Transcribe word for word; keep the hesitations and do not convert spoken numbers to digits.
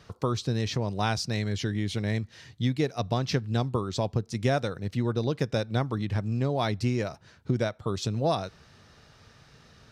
first initial and last name as your username, you get a bunch of numbers all put together. And if you were to look at that number, you'd have no idea who that person was.